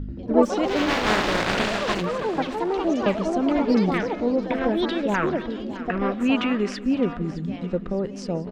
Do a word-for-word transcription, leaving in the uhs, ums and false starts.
The recipient of the summer wind is full of the yeah. I will read you the sweeter bosom of a poet's soul.